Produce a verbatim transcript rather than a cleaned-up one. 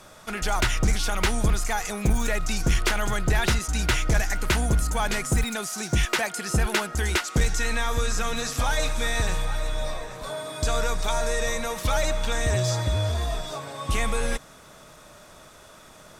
On the drop, niggas tryna move on the sky and we move that deep. Tryna run down shit steep. Gotta act the fool with the squad, next city, no sleep. Back to the seven one three. Spent ten hours on this flight, man. Told the pilot ain't no flight plans. Can't believe